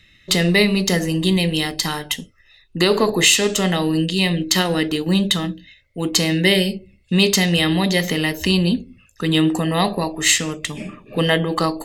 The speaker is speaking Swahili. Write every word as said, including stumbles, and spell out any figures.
Utembee mita zingine mia tatu. Geuka kushoto na uingie mtaa wa De Winton, utembee mita mia moja thelathini. Kwenye mkono wako wa kushoto kuna duka